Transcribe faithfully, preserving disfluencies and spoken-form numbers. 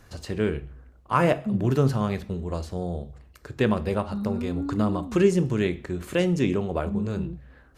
자체를 아예 모르던 상황에서 본 거라서 그때 막 내가 봤던 게 뭐 그나마 프리즌 브레이크, 프렌즈 이런 거 말고는